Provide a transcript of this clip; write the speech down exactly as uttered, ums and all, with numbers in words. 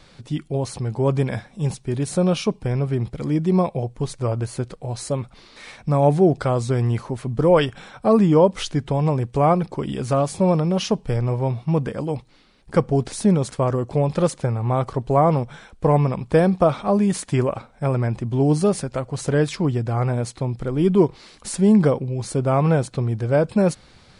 dvadeset osme godine, inspirisana Chopinovim prelidima opus dvadeset osam. Na ovo ukazuje njihov broj, ali i opšti tonalni plan koji je zasnovan na Chopinovom modelu. Kaputsin ostvaruje kontraste na makroplanu promenom tempa, ali i stila. Elementi bluza se tako sreću u jedanaestom prelidu, swinga u sedamnaestom i devetnaestom